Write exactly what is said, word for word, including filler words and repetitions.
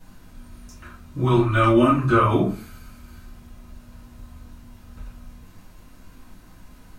Will no one go?